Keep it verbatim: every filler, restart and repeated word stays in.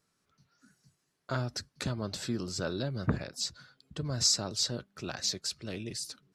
Add Come On Feel the Lemonheads to my Salsa Classics playlist.